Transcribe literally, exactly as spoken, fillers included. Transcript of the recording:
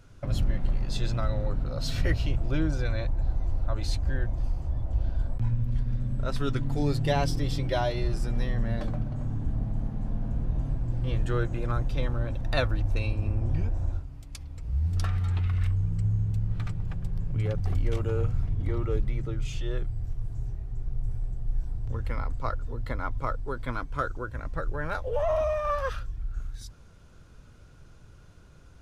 I have a spare key. It's just not gonna work without a spare key. Losing it, I'll be screwed. That's where the coolest gas station guy is in there, man. He enjoyed being on camera and everything. We got the Yoda Yoda dealership. Where can I park? Where can I park? Where can I park? Where can I park? Where can I? Whoa!